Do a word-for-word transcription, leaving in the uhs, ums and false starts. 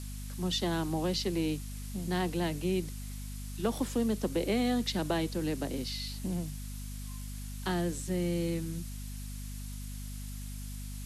כמו שהמורה שלי נהג להגיד, לא חופרים את הבאר כשהבית עולה באש. אז